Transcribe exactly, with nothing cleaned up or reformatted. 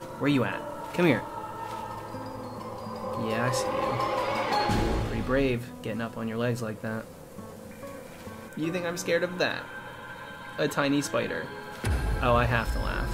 Where you at? Come here. Yeah, I see you. Pretty brave, getting up on your legs like that. You think I'm scared of that? A tiny spider. Oh, I have to laugh.